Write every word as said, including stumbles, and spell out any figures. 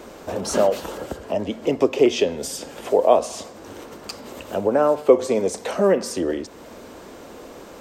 himself and the implications for us. And we're now focusing in this current series